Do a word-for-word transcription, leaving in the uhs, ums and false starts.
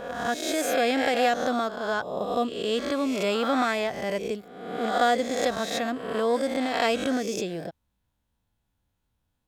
ഭക്ഷ്യ സ്വയം പര്യാപ്തമാക്കുക, ഒപ്പം ഏറ്റവും ജൈവമായ തരത്തിൽ ഉൽപ്പാദിപ്പിച്ച ഭക്ഷണം ലോകത്തിന് കയറ്റുമതി ചെയ്യുക.